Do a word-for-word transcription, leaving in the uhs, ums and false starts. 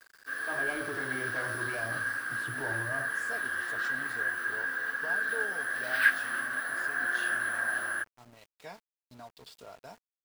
Ma magari potrebbe diventare un problema, si può, no? Sai che ti faccio un esempio? Quando viaggi, sei vicino a Mecca, in autostrada,